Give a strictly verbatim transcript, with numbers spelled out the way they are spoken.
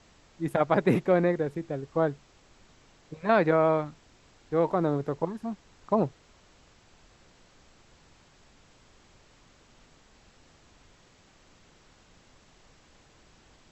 Y zapatico negro, así tal cual. Y no, yo, yo cuando me tocó eso, ¿cómo?